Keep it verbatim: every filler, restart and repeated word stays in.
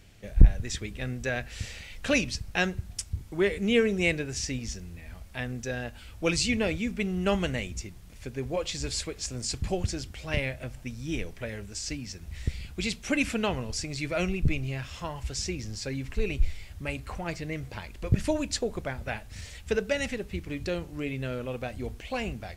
uh, this week. And uh, Cleves, um, we're nearing the end of the season now. And, uh, well, as you know, you've been nominated for the Watches of Switzerland Supporters Player of the Year, or Player of the Season, which is pretty phenomenal, seeing as you've only been here half a season, so you've clearly made quite an impact. But before we talk about that, for the benefit of people who don't really know a lot about your playing background,